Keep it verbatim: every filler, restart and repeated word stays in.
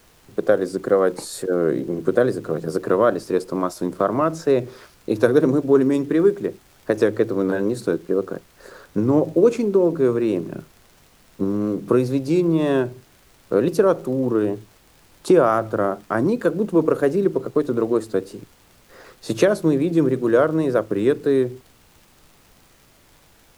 пытались закрывать, не пытались закрывать, а закрывали средства массовой информации, и так далее, мы более-менее привыкли, хотя к этому, наверное, не стоит привыкать. Но очень долгое время произведения литературы, театра, они как будто бы проходили по какой-то другой статье. Сейчас мы видим регулярные запреты